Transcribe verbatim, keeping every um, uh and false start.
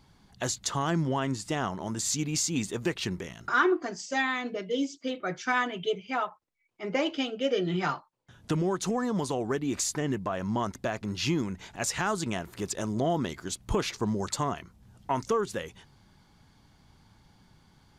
as time winds down on the C D C's eviction ban. I'm concerned that these people are trying to get help and they can't get any help. The moratorium was already extended by a month back in June as housing advocates and lawmakers pushed for more time. On Thursday,